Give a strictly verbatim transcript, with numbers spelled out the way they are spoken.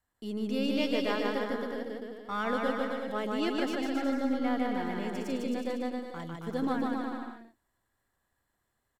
ഇന്ത്യയിലെ ഗതാഗതത്തിൽ ആളുകൾ വലിയ പ്രശ്നങ്ങളൊന്നുമില്ലാതെ മാനേജ് ചെയ്യുന്നത് അത്ഭുതമാണ്.